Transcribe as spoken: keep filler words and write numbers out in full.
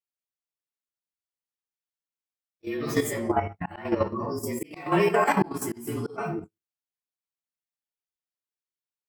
Eu não sei se é Muay Thai ou alguma coisa assim. Agora ele tá na Rússia, ele se mudou pra Rússia.